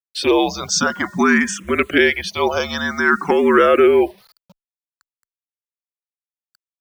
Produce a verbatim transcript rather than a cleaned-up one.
Seattle's in second place. Winnipeg is still hanging in there. Colorado